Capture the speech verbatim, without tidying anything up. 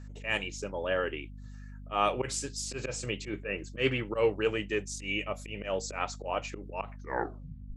uncanny similarity, uh, which suggests to me two things. Maybe Roe really did see a female Sasquatch who walked